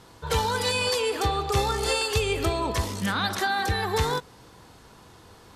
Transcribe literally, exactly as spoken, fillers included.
多年以后，多年以后，那看